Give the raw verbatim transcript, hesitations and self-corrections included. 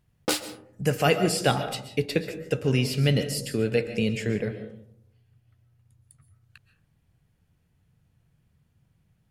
The fight was stopped. It took the police minutes to evict the intruder.